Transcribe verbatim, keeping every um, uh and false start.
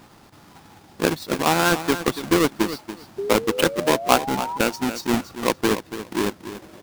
There's a variety of possibilities, but the checkable pattern doesn't seem appropriate here.